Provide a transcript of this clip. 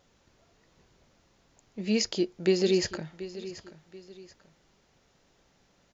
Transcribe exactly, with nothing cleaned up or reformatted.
виски без риска